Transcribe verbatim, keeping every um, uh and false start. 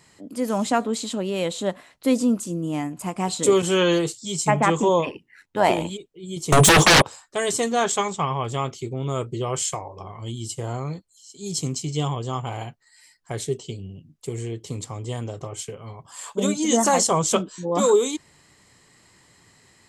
这种消毒洗手液也是最近几年才开始，就是疫情之后，对疫疫情之后，但是现在商场好像提供的比较少了，以前疫情期间好像还还是挺就是挺常见的，倒是啊、嗯，我就一直在想是，对，我就一。